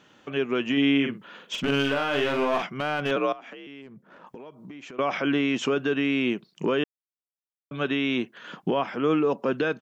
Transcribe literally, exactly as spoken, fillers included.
الرجيم بسم الله الرحمن الرحيم رب اشرح لي صدري ويسر لي أمري واحلل عقدة